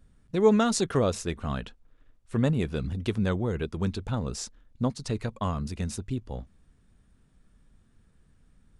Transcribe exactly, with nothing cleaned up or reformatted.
"They will massacre us," they cried, for many of them had given their word at the Winter Palace not to take up arms against the people.